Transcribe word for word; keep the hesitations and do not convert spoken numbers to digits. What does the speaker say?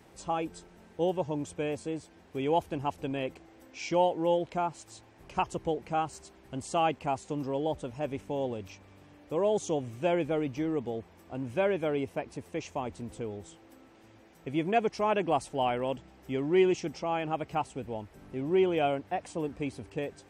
tight, overhung spaces where you often have to make short roll casts, catapult casts and side casts under a lot of heavy foliage. They're also very, very durable and very, very effective fish fighting tools. If you've never tried a glass fly rod, you really should try and have a cast with one. They really are an excellent piece of kit